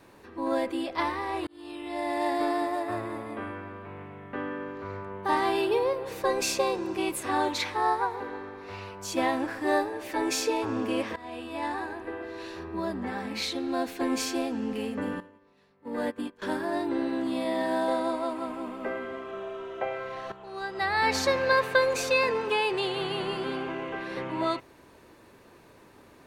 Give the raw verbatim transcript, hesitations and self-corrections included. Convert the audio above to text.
我的爱人，白云奉献给草场，江河奉献给海洋，我拿什么奉献给你，我的朋友？我拿什么奉献给你？我